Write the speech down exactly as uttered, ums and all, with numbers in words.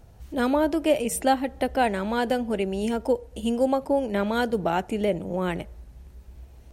ނަމާދުގެ އިސްލާޙަށްޓަކާ ނަމާދަށް ހުރި މީހަކު ހިނގުމަކުން ނަމާދު ބާތިލެއް ނުވާނެ